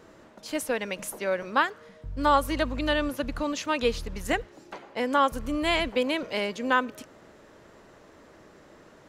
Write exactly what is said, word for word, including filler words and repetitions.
bir şey söylemek istiyorum ben. Nazlı ile bugün aramızda bir konuşma geçti bizim. E, Nazlı dinle, benim e, cümlem bitik.